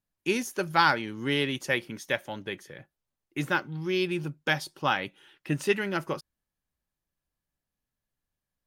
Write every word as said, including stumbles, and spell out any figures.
is the value really taking Stefon Diggs here? Is that really the best play? Considering I've got